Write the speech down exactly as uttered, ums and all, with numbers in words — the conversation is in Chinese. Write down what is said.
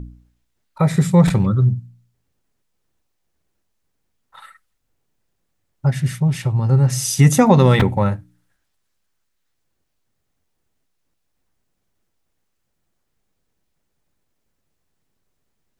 他是说什么的？他是说什么的呢？邪教的吗？有关？